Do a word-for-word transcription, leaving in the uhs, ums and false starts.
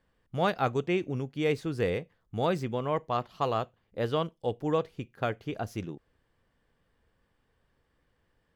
মই আগতেই উনুকিয়াইছো যে মই জীৱনৰ পাঠশালাত এজন অপূৰঠ শিক্ষাৰ্থী আছিলো